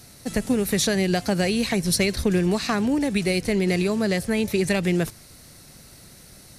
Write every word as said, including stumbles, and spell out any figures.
تكون في الشأن القضائي، حيث سيدخل المحامون بداية من اليوم الاثنين في إضراب مفتوح